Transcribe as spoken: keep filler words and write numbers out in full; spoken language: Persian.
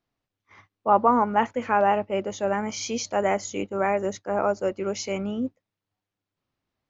بابام وقتی خبر پیدا شدن شش تا دستشویی تو ورزشگاه آزادی رو شنید